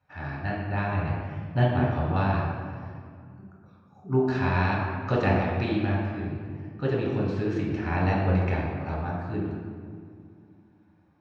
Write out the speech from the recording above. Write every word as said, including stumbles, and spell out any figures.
หานั่นได้เนี่ยนั่นหมายความว่าลูกค้าก็จะแฮปปีมากขึ้นก็จะมีคนซื้อสินค้าและบริการของเรามากขึ้น